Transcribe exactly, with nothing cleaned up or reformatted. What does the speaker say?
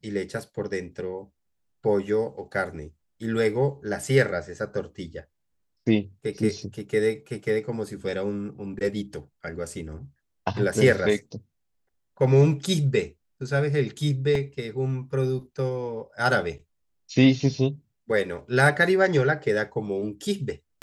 y le echas por dentro pollo o carne y luego la cierras esa tortilla, Sí, que, sí, que, sí. que quede, que quede como si fuera un, un dedito, algo así, ¿no? Y Ah, la cierras, perfecto. como un kibbe. ¿Tú sabes el kibbe, que es un producto árabe? Sí, sí, sí. Bueno, la caribañola queda como un kibbe.